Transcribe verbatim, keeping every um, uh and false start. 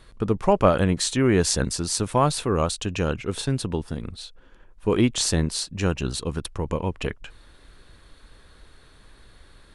But the proper and exterior senses suffice for us to judge of sensible things, for each sense judges of its proper object.